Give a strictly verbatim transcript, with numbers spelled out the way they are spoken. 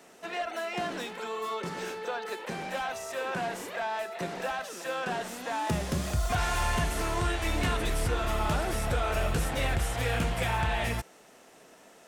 Наверное, найдут, только когда все растает, когда все растает. Поцелуй меня в лицо, здорово снег сверкает.